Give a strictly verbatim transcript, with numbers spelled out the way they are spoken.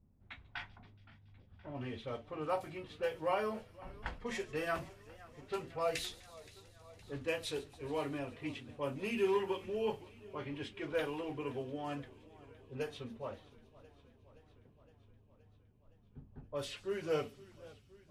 on here. So put it up against that rail, push it down, it's in place, and that's it, the right amount of tension. If I need a little bit more, I can just give that a little bit of a wind, and that's in place. I screw the